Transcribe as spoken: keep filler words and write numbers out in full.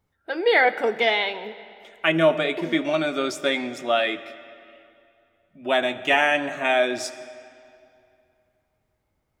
The Miracle Gang. I know, but it could be one of those things like when a gang has